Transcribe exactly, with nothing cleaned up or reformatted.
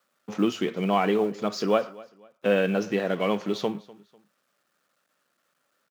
فلوس ويأتمنوا عليهم، وفي نفس الوقت آه، الناس دي هيرجعوا لهم فلوسهم